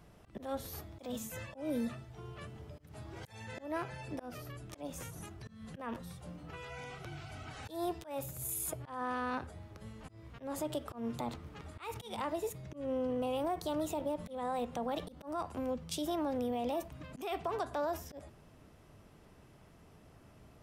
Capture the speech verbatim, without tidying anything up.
dos, tres. Uy. Uno, dos, tres. Vamos. Y pues... Uh, no sé qué contar. Ah, es que a veces mmm, me vengo aquí a mi servidor privado de Tower y pongo muchísimos niveles. Pongo todos...